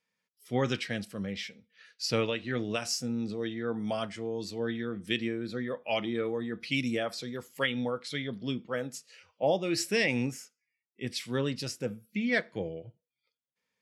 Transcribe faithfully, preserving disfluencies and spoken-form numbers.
for the transformation. So like your lessons or your modules or your videos or your audio or your P D Fs or your frameworks or your blueprints, all those things, it's really just a vehicle